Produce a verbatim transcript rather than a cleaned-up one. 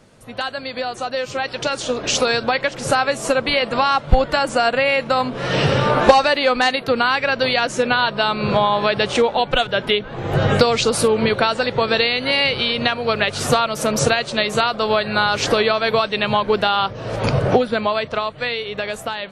I tada mi je bila sada još veća čast što je Odbojkaški savez Srbije dva puta za redom poverio meni tu nagradu i ja se nadam ovaj, da ću opravdati to što su mi ukazali poverenje i ne mogu vam reći, stvarno sam srećna i zadovoljna što i ove godine mogu da uzmem ovaj trofej i da ga stavim